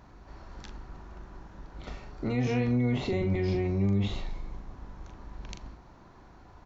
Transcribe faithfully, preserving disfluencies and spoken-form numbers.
не женюсь я не женюсь